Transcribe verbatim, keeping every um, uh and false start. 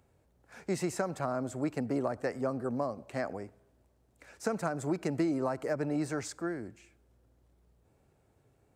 You see, sometimes we can be like that younger monk, can't we? Sometimes we can be like Ebenezer Scrooge.